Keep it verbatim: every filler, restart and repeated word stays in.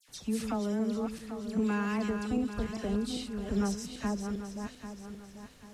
Rio falando uma área tão importante para o nosso estado.